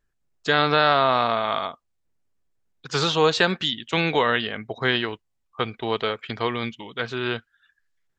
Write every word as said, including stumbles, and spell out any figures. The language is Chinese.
加拿大只是说相比中国而言，不会有很多的评头论足，但是